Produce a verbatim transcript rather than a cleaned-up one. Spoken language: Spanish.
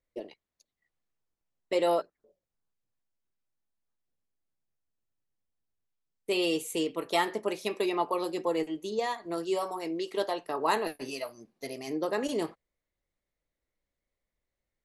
Pero sí, sí, porque antes, por ejemplo, yo me acuerdo que por el día nos íbamos en micro a Talcahuano y era un tremendo camino.